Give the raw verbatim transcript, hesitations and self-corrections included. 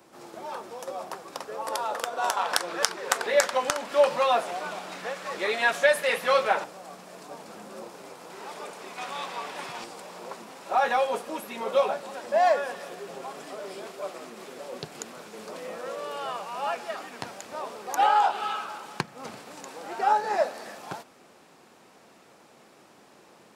Teško Vuk to prolazi, jer im je šesnaesti odbran. Daj da ovo spustimo dole.